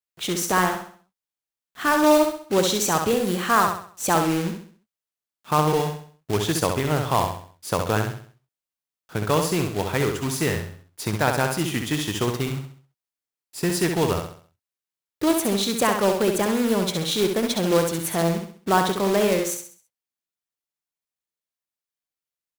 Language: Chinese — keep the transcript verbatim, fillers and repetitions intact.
True Style。哈喽，我是小编一号小云。哈喽，我是小编二号小端。很高兴我还有出现，请大家继续支持收听，先谢过了。多层式架构会将应用程式分成逻辑层 （logical layers）。